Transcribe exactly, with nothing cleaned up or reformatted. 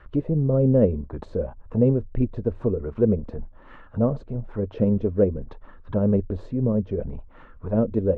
Give him my name, good sir, the name of Peter the Fuller of Lymington, and ask him for a change of raiment, that I may pursue my journey without delay.